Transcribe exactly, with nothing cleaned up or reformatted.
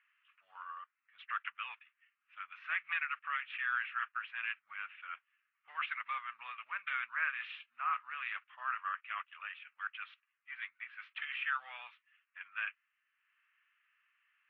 for uh, constructability. So the segmented approach here is represented with uh, portion above and below the window in red is not really a part of our calculation. We're just using, these as two shear walls, and that